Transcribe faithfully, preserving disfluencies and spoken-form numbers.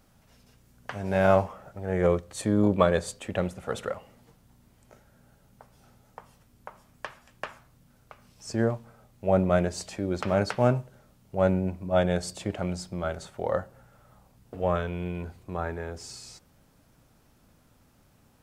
And now I'm going to go two minus two times the first row. zero. one minus two is minus one. one minus two times minus four. one minus